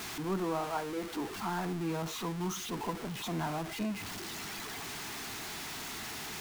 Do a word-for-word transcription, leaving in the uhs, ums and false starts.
burua galdetu ahal diozu gustuko pertsona bati?